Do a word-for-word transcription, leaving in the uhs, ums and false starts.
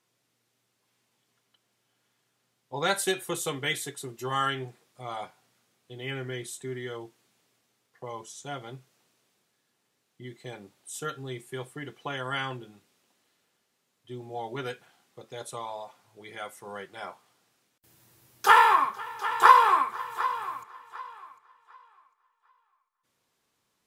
Well, that's it for some basics of drawing uh, in Anime Studio Pro seven. You can certainly feel free to play around and do more with it, but that's all we have for right now.